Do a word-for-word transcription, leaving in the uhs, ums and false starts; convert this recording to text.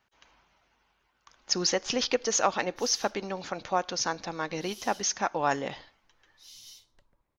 Zusätzlich gibt es auch eine Busverbindung von Porto Santa Margherita bis Caorle.